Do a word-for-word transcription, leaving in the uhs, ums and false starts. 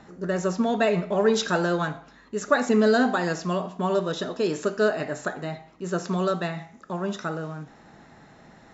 there's a small bag in orange colour one. It's quite similar but it's a smaller, smaller version. Okay, you circle at the side there. It's a smaller bear, orange colour one.